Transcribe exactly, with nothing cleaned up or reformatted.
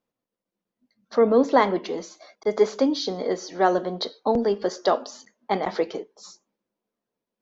For most languages, the distinction is relevant only for stops and affricates.